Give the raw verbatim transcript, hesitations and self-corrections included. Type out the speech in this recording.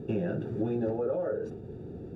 and we know what R is.